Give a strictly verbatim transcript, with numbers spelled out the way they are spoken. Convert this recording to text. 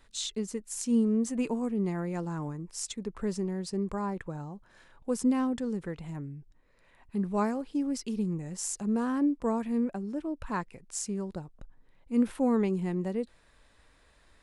Such as it seems the ordinary allowance to the prisoners in Bridewell was now delivered him, and while he was eating this, a man brought him a little packet sealed up, informing him that it